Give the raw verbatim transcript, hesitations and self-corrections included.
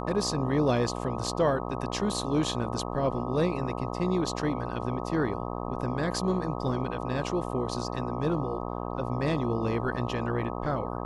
Edison realized from the start that the true solution of this problem lay in the continuous treatment of the material, with the maximum employment of natural forces and the minimal of manual labor and generated power.